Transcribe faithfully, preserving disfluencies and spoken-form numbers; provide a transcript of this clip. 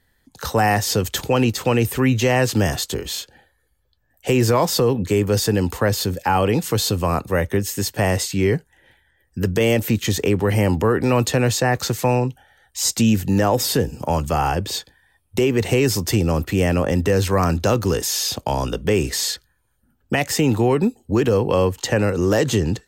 class of twenty twenty-three Jazz Masters. Hayes also gave us an impressive outing for Savant Records this past year. The band features Abraham Burton on tenor saxophone, Steve Nelson on vibes, David Hazeltine on piano, and Desron Douglas on the bass. Maxine Gordon, widow of tenor legend